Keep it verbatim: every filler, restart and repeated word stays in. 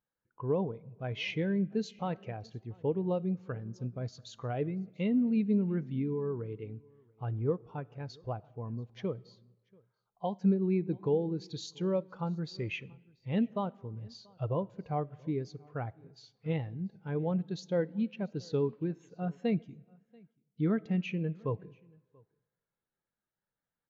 growing by sharing this podcast with your photo-loving friends and by subscribing and leaving a review or a rating on your podcast platform of choice. Ultimately, the goal is to stir up conversation and thoughtfulness about photography as a practice, and I wanted to start each episode with a thank you. Your attention and focus.